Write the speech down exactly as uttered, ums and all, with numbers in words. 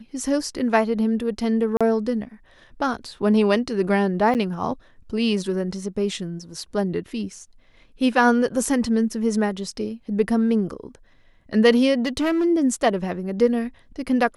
His host invited him to attend a royal dinner, but when he went to the grand dining hall, pleased with anticipations of a splendid feast, he found that the sentiments of his Majesty had become mingled, and that he had determined, instead of having a dinner, to conduct